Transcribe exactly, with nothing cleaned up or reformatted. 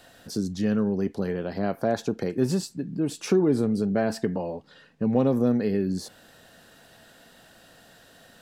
This is generally played at a half faster pace. It's just, there's truisms in basketball, and one of them is